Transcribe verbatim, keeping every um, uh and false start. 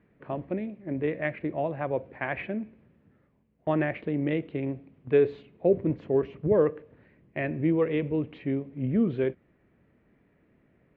company, and they actually all have a passion on actually making this open source work, and we were able to use it